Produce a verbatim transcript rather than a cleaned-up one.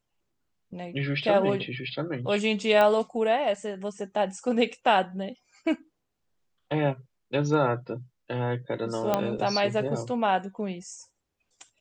né? Justamente, hoje, justamente. Hoje em dia a loucura é essa, você tá desconectado, né? É, exato. Ai, O cara, não, pessoal não é, é tá mais surreal. acostumado com isso.